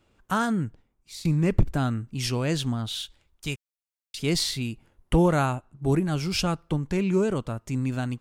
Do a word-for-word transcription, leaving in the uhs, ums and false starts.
αν συνέπιπταν οι ζωές μας και η σχέση τώρα μπορεί να ζούσα τον τέλειο έρωτα, την ιδανική